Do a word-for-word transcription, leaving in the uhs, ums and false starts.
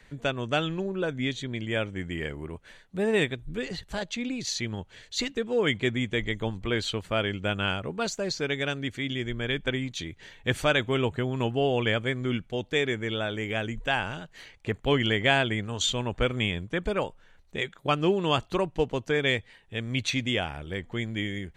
dal nulla dieci miliardi di euro. Vedete, facilissimo. Siete voi che dite che è complesso fare il denaro. Basta essere grandi figli di meretrici e fare quello che uno vuole, avendo il potere della legalità, che poi legali non sono per niente, però eh, quando uno ha troppo potere eh, micidiale, quindi